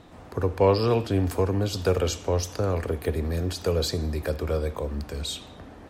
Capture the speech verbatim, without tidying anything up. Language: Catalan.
Proposa els informes de resposta als requeriments de la Sindicatura de Comptes.